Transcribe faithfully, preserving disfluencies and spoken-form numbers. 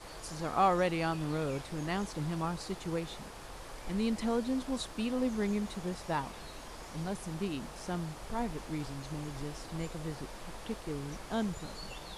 Officers are already on the road to announce to him our situation, and the intelligence will speedily bring him to this valley, unless indeed some private reasons may exist to make a visit particularly unpleasant.